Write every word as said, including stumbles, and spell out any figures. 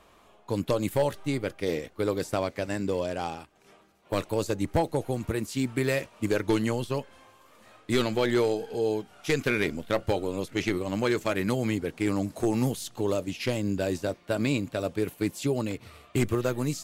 con toni forti, perché quello che stava accadendo era qualcosa di poco comprensibile, di vergognoso. Io non voglio, oh, ci entreremo tra poco nello specifico, non voglio fare nomi perché io non conosco la vicenda esattamente alla perfezione e i protagonisti